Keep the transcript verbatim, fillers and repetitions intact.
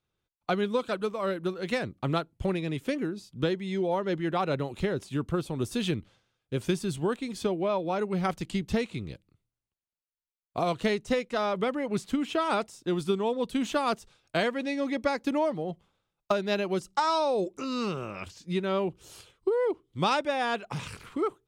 I mean, look, I'm, again, I'm not pointing any fingers. Maybe you are, maybe you're not. I don't care. It's your personal decision. If this is working so well, why do we have to keep taking it? Okay, take, uh, remember it was two shots. It was the normal two shots. Everything will get back to normal. And then it was, oh, ugh, you know, whew, my bad. Whew,